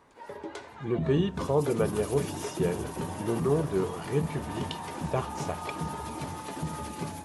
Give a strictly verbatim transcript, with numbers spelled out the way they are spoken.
Le pays prend de manière officielle le nom de République d'Artsakh.